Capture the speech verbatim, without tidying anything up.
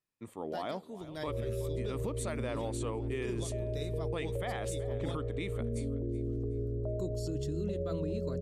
for a while. But the flip side of that also is playing fast can hurt the defense. Cục Dự trữ Liên bang Mỹ gọi